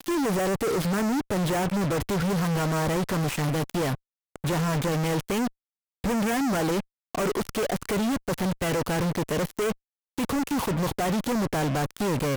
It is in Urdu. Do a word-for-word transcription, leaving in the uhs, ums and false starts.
کہ وزارت عظمیٰ نے پنجاب میں بڑھتی ہوئی ہنگامہ آرائی کا مشاہدہ کیا، جہاں جرنیل سنگھ بھنڈران والے اور اس کے عسکریت پسند پیروکاروں کی طرف سے سکھوں کی خود مختاری کے مطالبات کیے گئے۔